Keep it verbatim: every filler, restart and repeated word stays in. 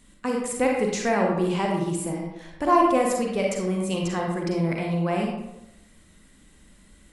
I expect the trail will be heavy, he said, but I guess we'd get to Lindsay in time for dinner anyway.